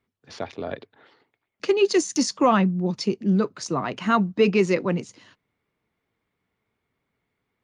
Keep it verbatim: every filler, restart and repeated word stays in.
a satellite. Can you just describe what it looks like? How big is it when it's